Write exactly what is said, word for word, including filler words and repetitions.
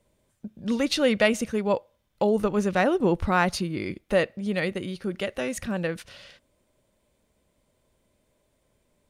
literally basically what all that was available prior to you, that, you know, that you could get those kind of